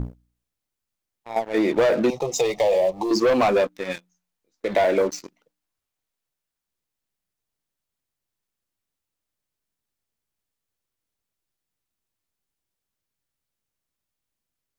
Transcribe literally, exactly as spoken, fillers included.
हाँ भाई, ब- बिल्कुल सही कहा यार, गूजबम आ जाते हैं उसके डायलॉग्स।